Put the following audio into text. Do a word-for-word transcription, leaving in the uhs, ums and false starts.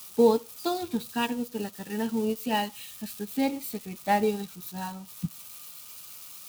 Ocupó todos los cargos de la carrera judicial hasta ser secretario de juzgado.